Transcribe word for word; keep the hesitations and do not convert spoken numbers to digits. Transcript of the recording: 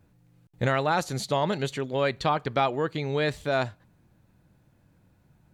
In our last installment, Mister Lloyd talked about working with uh,